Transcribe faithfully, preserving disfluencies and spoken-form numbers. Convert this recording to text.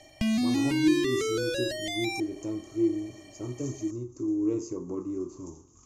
one hobby is limited due to the time frame. Sometimes you need to rest your body also.